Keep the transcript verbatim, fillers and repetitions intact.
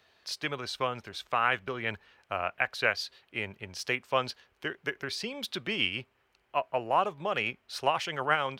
stimulus funds. There's five billion dollars uh, excess in, in state funds. There, there, there seems to be a, a lot of money sloshing around